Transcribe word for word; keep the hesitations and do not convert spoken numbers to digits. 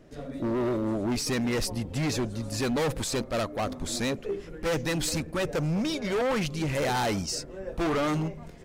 o, o I C M S de diesel de dezenove por cento para quatro por cento, perdemos cinquenta milhões de reais por ano